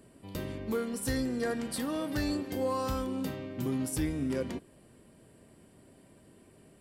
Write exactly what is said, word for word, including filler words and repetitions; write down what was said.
Mừng sinh nhật Chúa vinh quang, mừng sinh nhật